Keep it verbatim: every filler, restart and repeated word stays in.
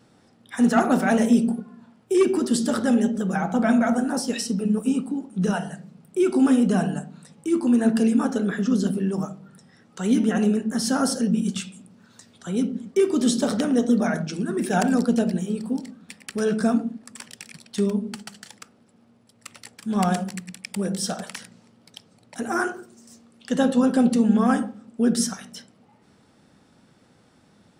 حنتعرف على إيكو. إيكو تستخدم للطباعة. طبعا بعض الناس يحسب إنه إيكو دالة. إيكو ما هي دالة. إيكو من الكلمات المحجوزة في اللغة. طيب يعني من أساس البي اتش بي. طيب إيكو تستخدم لطباعة جملة. مثال لو كتبنا إيكو welcome to my website. الآن كتبت welcome to my website.